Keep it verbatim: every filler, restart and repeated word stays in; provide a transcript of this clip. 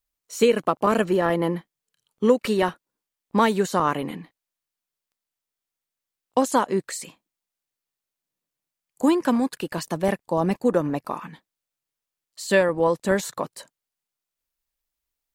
Sirpa Parviainen, lukija Maiju Saarinen. Osa yksi. Kuinka mutkikasta verkkoa me kudommekaan? Sir Walter Scott.